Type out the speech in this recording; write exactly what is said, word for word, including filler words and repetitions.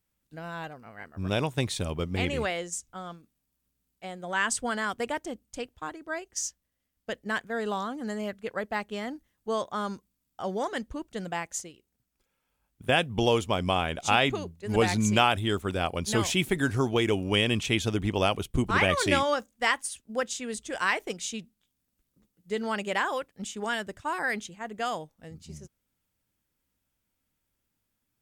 No, I don't know. Remember? I don't think so, but maybe. Anyways, um, and the last one out, they got to take potty breaks, but not very long, and then they had to get right back in. Well, um, a woman pooped in the back seat. That blows my mind. She I was not here for that one. So no. She figured her way to win and chase other people out was poop in the back seat. I don't know if that's what she was doing. I think she didn't want to get out, and she wanted the car, and she had to go. And she says,